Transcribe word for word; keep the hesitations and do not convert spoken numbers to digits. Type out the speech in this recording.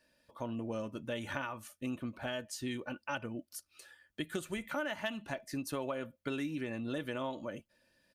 on the world that they have in compared to an adult, because we're kind of henpecked into a way of believing and living, aren't we?